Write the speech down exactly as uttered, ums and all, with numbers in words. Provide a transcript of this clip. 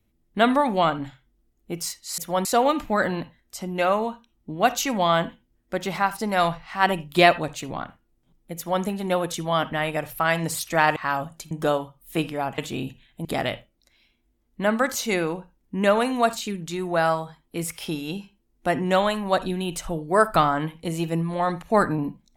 Number one, it's, it's one so important to know what you want, but you have to know how to get what you want. It's one thing to know what you want. Now you got to find the strategy how to go figure out strategy and get it. Number two, knowing what you do well is key, but knowing what you need to work on is even more important.